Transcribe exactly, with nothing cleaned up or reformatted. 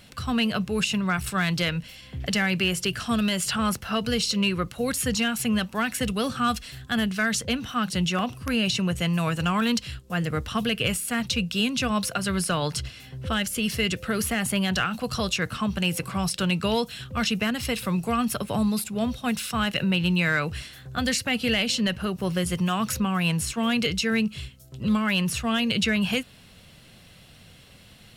upcoming abortion referendum. A Derry-based economist has published a new report suggesting that Brexit will have an adverse impact on job creation within Northern Ireland, while the Republic is set to gain jobs as a result. Five seafood processing and aquaculture companies across Donegal are to benefit from grants of almost one point five million euro. And there's speculation the Pope will visit Knock's Marian Shrine during Marian Shrine during his